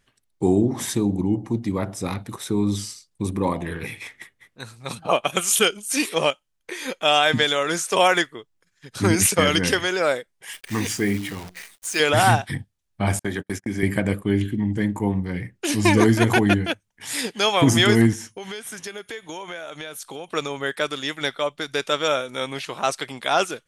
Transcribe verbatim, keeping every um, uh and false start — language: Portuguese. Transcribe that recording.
Ou seu grupo de WhatsApp com seus os brother, velho. Nossa senhora. Ah, é melhor o histórico. O É, histórico é velho. melhor. Não sei, tchau. Será? Nossa, eu já pesquisei cada coisa que não tem como, velho. Os dois é ruim, velho. Não, mas o Os meu, dois. o meu esse dia não pegou minha- minhas compras no Mercado Livre, né? Que eu tava no, no churrasco aqui em casa.